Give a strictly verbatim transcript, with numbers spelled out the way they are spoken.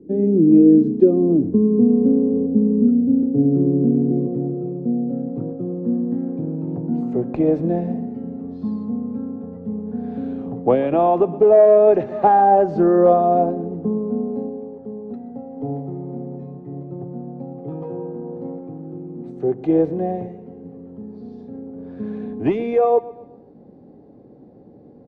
is done. Forgiveness, when all the blood has run. Forgiveness, the open